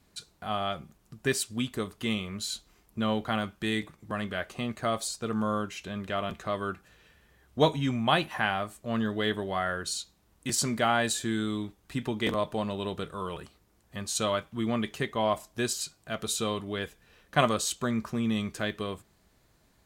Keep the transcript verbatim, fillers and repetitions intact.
uh, this week of games, no kind of big running back handcuffs that emerged and got uncovered. What you might have on your waiver wires is some guys who people gave up on a little bit early. And so I, we wanted to kick off this episode with kind of a spring cleaning type of